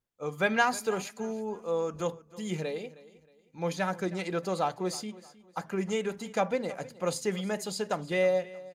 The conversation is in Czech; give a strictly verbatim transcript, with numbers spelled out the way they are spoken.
vem nás trošku uh, do té hry, možná klidně i do toho zákulisí a klidně i do té kabiny, ať prostě víme, co se tam děje,